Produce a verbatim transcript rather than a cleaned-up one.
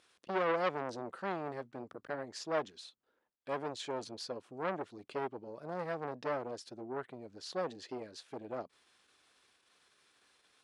P O Evans and Crean have been preparing sledges. Evans shows himself wonderfully capable, and I haven't a doubt as to the working of the sledges he has fitted up.